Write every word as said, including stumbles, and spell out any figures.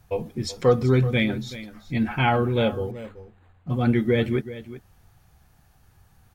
is further advanced in higher level of undergraduate